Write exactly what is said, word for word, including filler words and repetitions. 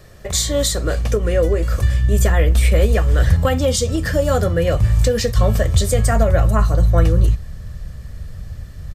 吃什么都没有胃口，一家人全阳了，关键是一颗药都没有。这个是糖粉，直接加到软化好的黄油里。